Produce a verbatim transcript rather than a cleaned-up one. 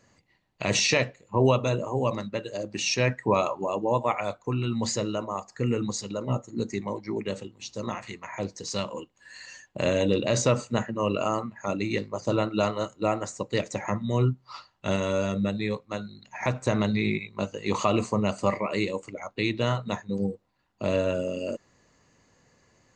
الشك هو بل هو من بدأ بالشك و- ووضع كل المسلمات كل المسلمات التي موجودة في المجتمع في محل تساؤل. آه، للأسف نحن الآن حاليا مثلا لا ن- لا نستطيع تحمل آه، من ي- من حتى من ي- مث- يخالفنا في الرأي أو في العقيدة. نحن آه،